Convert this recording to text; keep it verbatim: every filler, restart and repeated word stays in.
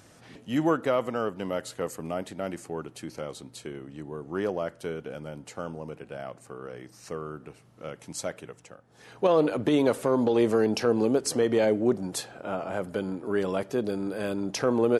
You were governor of New Mexico from nineteen ninety-four to two thousand two. You were reelected and then term limited out for a third uh, consecutive term. Well, and being a firm believer in term limits, maybe I wouldn't uh, have been reelected, and, and term limits